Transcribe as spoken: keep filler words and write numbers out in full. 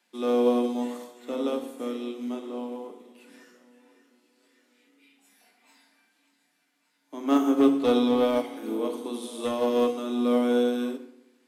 مختلف الملائكة ومهبط الوحي وخزان العلم